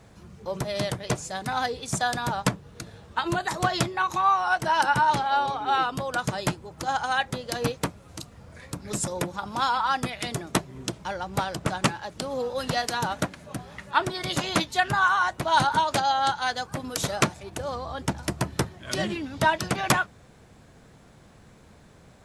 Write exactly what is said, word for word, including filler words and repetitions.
ومير إسانا إسانا أمدح وين قادا مولا خيقو كادقاي مسوها مانعن على مالكنا أدوه يدا أميري جنات باغا أدكم مشاهدون